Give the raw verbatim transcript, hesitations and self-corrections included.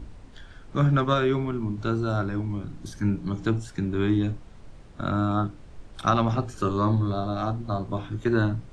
رحنا بقى يوم المنتزه على يوم اسكن... مكتبة اسكندرية، آه، على محطة الرمل، على قعدنا على البحر كده يعني.